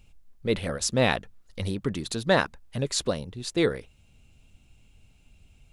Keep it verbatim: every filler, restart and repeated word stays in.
made Harris mad, and he produced his map and explained his theory.